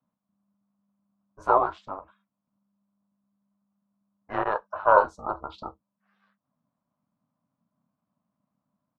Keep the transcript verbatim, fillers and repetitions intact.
Sauerstoff. Ja, ja, aha, ist Wasserstoff.